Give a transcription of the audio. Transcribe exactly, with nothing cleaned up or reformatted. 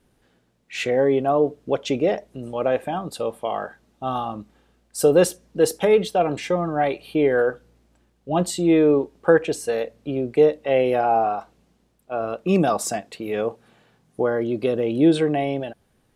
share, you know, what you get and what I found so far. Um, so this, this page that I'm showing right here, once you purchase it, you get a uh, uh, email sent to you where you get a username and